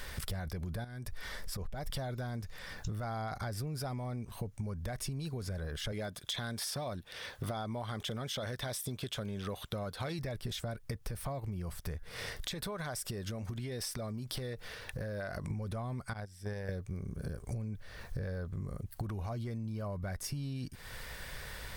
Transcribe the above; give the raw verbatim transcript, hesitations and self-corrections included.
کرده بودند صحبت کردند و از اون زمان خب مدتی میگذره، شاید چند سال، و ما همچنان شاهد هستیم که چنین رخدادهایی در کشور اتفاق میفته. چطور هست که جمهوری اسلامی که مدام از اون گروه‌های نیابتی